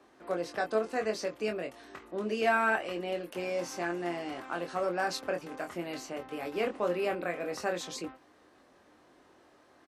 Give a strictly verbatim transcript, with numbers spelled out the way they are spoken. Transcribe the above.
Miércoles catorce de septiembre, un día en el que se han eh, alejado las precipitaciones de ayer, podrían regresar, eso sí,